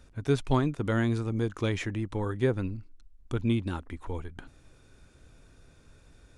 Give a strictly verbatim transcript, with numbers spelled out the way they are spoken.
At this point, the bearings of the mid-glacier depot are given, but need not be quoted.